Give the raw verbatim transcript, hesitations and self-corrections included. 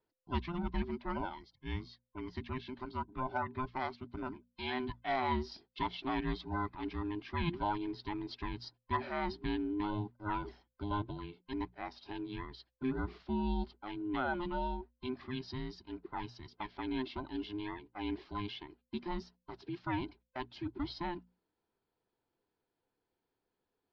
Literally what they've internalized is, when the situation comes up, go hard, go fast with the money. And as Jeff Schneider's work on German trade volumes demonstrates, there has been no growth globally in the past ten years. We were fooled by nominal increases in prices, by financial engineering, by inflation. Because, let's be frank, at two percent,